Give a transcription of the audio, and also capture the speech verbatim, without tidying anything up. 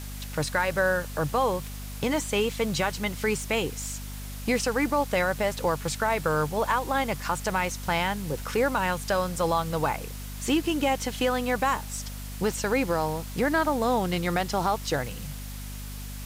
prescriber, or both in a safe and judgment-free space. Your Cerebral therapist or prescriber will outline a customized plan with clear milestones along the way, so you can get to feeling your best. With Cerebral, you're not alone in your mental health journey.